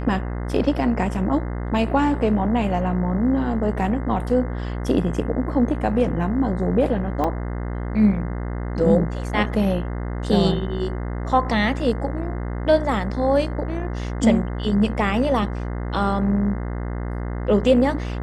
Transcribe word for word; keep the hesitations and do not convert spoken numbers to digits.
mà, chị thích ăn cá chấm ốc. May quá cái món này là làm món với cá nước ngọt, chứ chị thì chị cũng không thích cá biển lắm, mặc dù biết là nó tốt. Ừ, đúng, ừ. Thì sao? Ok. Thì rồi. Kho cá thì cũng đơn giản thôi, cũng chuẩn bị ừ. những cái như là um, đầu tiên nhá,